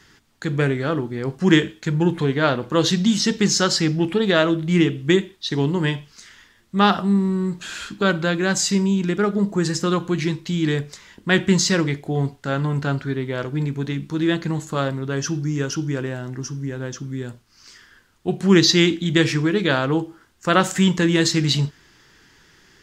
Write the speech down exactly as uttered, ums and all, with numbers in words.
che bel regalo che è, oppure che brutto regalo. Però se, di, se pensasse che brutto regalo direbbe, secondo me, ma mh, guarda, grazie mille, però comunque sei stato troppo gentile. Ma è il pensiero che conta, non tanto il regalo, quindi potevi, potevi anche non farmelo, dai, su via, su via Leandro, su via, dai, su via. Oppure se gli piace quel regalo farà finta di essere disinteressato.